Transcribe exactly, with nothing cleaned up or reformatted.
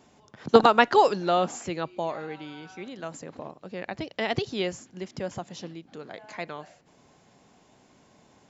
No, but Michael loves Singapore already. He really loves Singapore. Okay, I think I think he has lived here sufficiently to like kind of